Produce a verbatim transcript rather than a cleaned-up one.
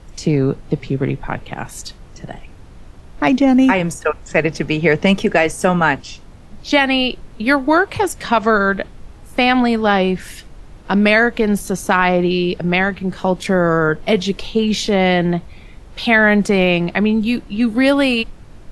to the Puberty Podcast today. Hi, Jenny. I am so excited to be here. Thank you guys so much. Jenny, your work has covered family life, American society, American culture, education, parenting. I mean, you, you really